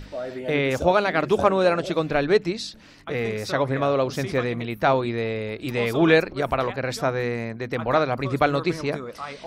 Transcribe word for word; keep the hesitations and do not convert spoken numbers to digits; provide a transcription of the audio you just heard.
Eh, juega en la Cartuja nueve de la noche contra el Betis. Eh, se ha confirmado la ausencia de Militao y de, y de Güler ya para lo que resta de, de temporada, es la principal noticia.